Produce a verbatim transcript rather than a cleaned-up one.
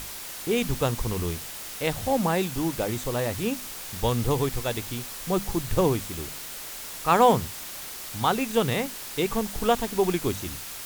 এই দোকানখনলৈ এশ মাইল দূৰ গাড়ী চলাই আহি বন্ধ হৈ থকা দেখি মই ক্ষুব্ধ হৈছিলোঁ কাৰণ মালিকজনে এইখন খোলা থাকিব বুলি কৈছিল।